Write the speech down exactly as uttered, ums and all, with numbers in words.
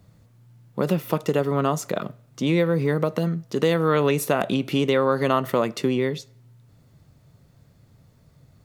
Where the fuck did everyone else go? Do you ever hear about them? Did they ever release that E P they were working on for like two years?